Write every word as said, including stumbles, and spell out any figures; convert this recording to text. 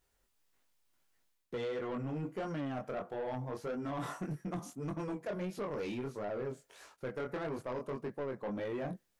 pero nunca me atrapó, o sea, no, no, no, nunca me hizo reír, ¿sabes? O sea, creo que me gustaba otro tipo de comedia,